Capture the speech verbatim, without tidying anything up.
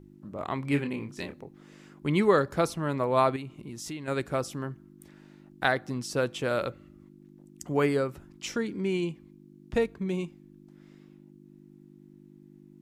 but I'm giving an example. When you are a customer in the lobby, and you see another customer act in such a way of treat me, pick me,